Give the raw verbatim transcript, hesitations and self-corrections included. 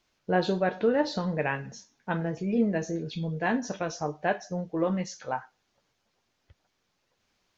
Les obertures són grans, amb les llindes i els muntants ressaltats d'un color més clar.